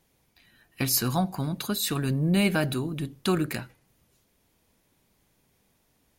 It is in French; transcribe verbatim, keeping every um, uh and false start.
Elle se rencontre sur le Nevado de Toluca.